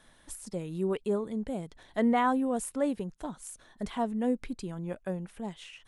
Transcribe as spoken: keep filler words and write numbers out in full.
Yesterday you were ill in bed, and now you are slaving thus, and have no pity on your own flesh.